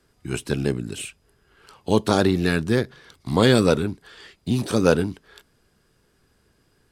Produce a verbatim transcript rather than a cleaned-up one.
gösterilebilir. O tarihlerde Mayaların, İnkaların